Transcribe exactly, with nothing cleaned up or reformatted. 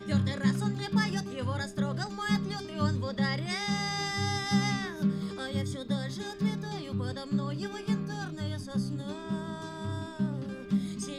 Тёртый раз он мне поет, его растрогал мой отлет, и он в ударе. А я все дальше отлетаю, подо мной его янтарная сосна.